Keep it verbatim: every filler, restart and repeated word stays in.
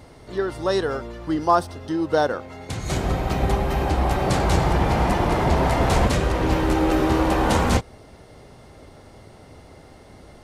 Years later, we must do better.